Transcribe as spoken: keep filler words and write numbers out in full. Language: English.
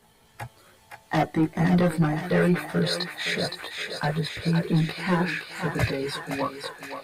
At the end of my very first shift, I was paid in cash for the day's work.